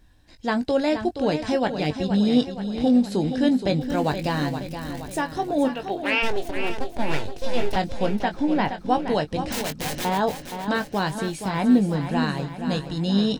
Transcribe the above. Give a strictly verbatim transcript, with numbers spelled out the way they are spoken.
หลังตัวเลขผู้ป่วยไข้หวัดใหญ่ปีนี้พุ่งสูงขึ้นเป็นประวัติการจากข้อมูลระบุว่ามีจำนวนผู้ป่วยที่ยืนยันผลจากห้องแลบว่าป่วยเป็นไข้หวัดใหญ่แล้วมากกว่า สี่แสนหนึ่งหมื่น รายในปีนี้